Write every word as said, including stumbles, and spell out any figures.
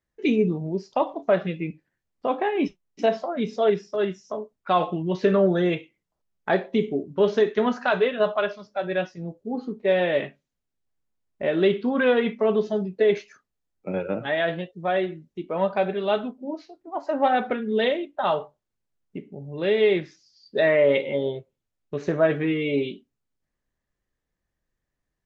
sentido. Os cálculos faz sentido. Só que é isso, é só isso, só isso, só isso, só cálculo. Você não lê. Aí, tipo, você tem umas cadeiras, aparecem umas cadeiras assim no curso que é, é leitura e produção de texto. É. Aí a gente vai, tipo, é uma cadeira lá do curso que você vai aprender a ler e tal. Tipo, ler, é, é, você vai ver